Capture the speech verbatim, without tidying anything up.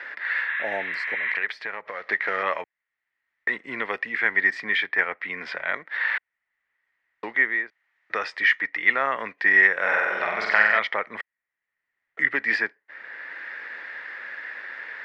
Und es können Krebstherapeutika, innovative medizinische Therapien sein. So gewesen, dass die Spitäler und die äh, Landeskrankenanstalten über diese